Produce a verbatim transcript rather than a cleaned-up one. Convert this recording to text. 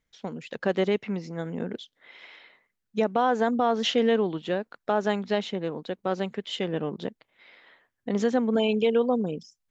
Sonuçta kadere hepimiz inanıyoruz. Ya bazen bazı şeyler olacak, bazen güzel şeyler olacak, bazen kötü şeyler olacak. Hani zaten buna engel olamayız.